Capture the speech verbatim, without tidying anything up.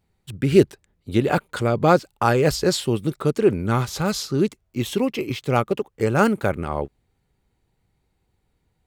بہتھ ییٚلہ اکھ خلاباز آیی ایس ایس سوزنہٕ خٲطرٕ ناساہس سۭتۍ اسرو چہ اشتراکاتک اعلان کرنہٕ آو۔